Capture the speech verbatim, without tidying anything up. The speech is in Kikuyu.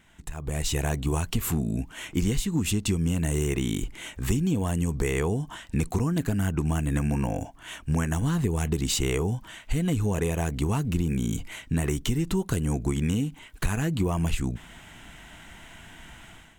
Itambaya cia rangi wa kĩbuu iria cigucĩtio mĩena yerĩ thĩinĩ wa nyũmba ĩyo nĩ kũronekana nduma nene mũno. Mwena wa thĩ wa ndirica ĩyo hena ihũa rĩa rangi wa ngirini na rĩkĩrĩtwo kanyũngũ-inĩ ka rangi wa macungwa.